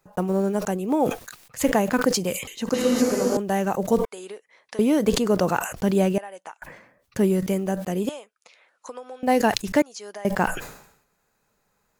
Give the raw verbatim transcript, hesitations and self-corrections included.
ったものの中にも、世界各地で食料不足の問題が起こっているという出来事が取り上げられたという点だったりで、この問題がいかに重大か